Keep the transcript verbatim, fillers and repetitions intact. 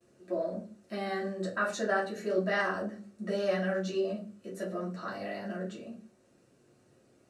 and after that you feel bad, their energy, it's a vampire energy.